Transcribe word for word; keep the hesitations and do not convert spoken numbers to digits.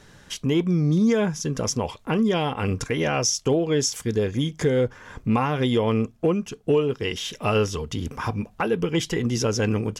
Neben mir sind das noch Anja, Andreas, Doris, Friederike, Marion und Ulrich. Also, die haben alle Berichte in dieser Sendung und